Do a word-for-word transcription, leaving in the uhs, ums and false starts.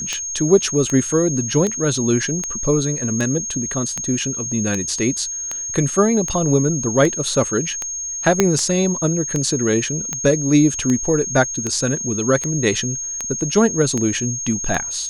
to which was referred the joint resolution proposing an amendment to the Constitution of the United States, conferring upon women the right of suffrage, having the same under consideration, beg leave to report it back to the Senate with a recommendation that the joint resolution do pass.